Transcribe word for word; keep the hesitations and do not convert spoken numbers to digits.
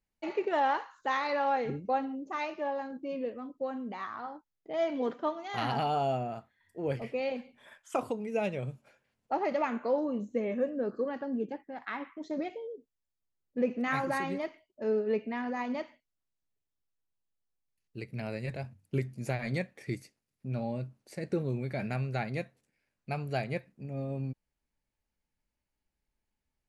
cái cửa sai rồi, Ừ. quần sai cửa làm gì được bằng quần đảo. Thế một không nhá. À, ui, Ok, sao không nghĩ ra nhở? có thể cho bạn câu dễ hơn nữa, câu này tôi nghĩ chắc là ai cũng sẽ biết. Lịch Ai nào cũng sẽ dài biết. nhất? Ừ, lịch nào dài nhất? Lịch nào dài nhất á? Lịch dài nhất thì nó sẽ tương ứng với cả năm dài nhất. Năm dài nhất,